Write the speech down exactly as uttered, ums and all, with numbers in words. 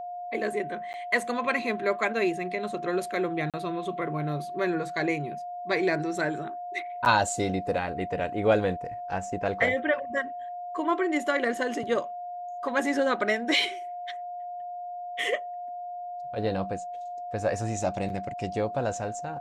Ay, lo siento. Es como, por ejemplo, cuando dicen que nosotros los colombianos somos súper buenos, bueno, los caleños, bailando salsa. Ah, sí, literal, literal. Igualmente, así tal A mí cual. me preguntan, ¿cómo aprendiste a bailar salsa? Y yo, ¿cómo así eso se aprende? Oye, no, pues, pues eso sí se aprende, porque yo para la salsa